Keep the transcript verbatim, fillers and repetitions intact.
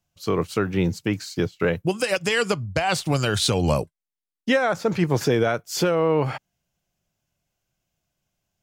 episode of Sergine Speaks yesterday. Well, they're, they're the best when they're solo. Yeah, some people say that. So